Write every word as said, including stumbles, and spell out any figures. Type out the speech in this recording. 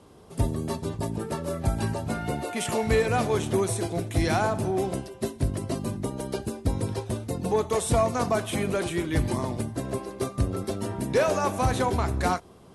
Quis comer arroz doce com quiabo, botou sal na batida de limão, deu lavagem ao macaco.